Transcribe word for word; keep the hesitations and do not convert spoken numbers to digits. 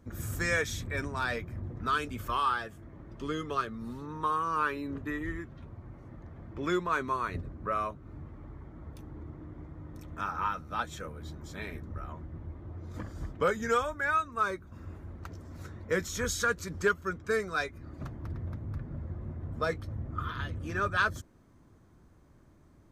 fish in like ninety-five. Blew my mind, dude. Blew my mind, bro. Uh, uh, that show was insane, bro. But you know, man, like, it's just such a different thing. Like, like, uh, you know, that's